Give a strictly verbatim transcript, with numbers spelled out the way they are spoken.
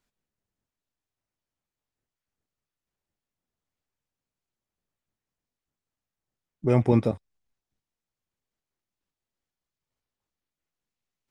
Buen punto.